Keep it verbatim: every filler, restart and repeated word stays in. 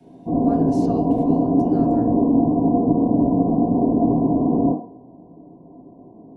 One assault followed another.